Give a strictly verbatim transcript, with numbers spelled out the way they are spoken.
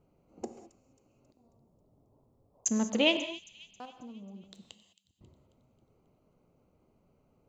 смотреть бесплатно мультики